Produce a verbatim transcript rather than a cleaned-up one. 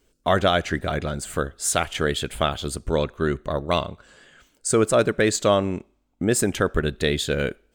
our dietary guidelines for saturated fat as a broad group are wrong. So it's either based on misinterpreted data,